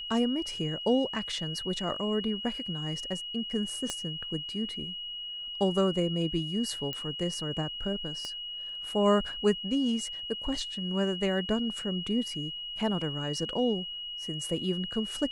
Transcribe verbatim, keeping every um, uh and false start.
I omit here all actions which are already recognized as inconsistent with duty, although they may be useful for this or that purpose, for with these the question whether they are done from duty cannot arise at all, since they even conflict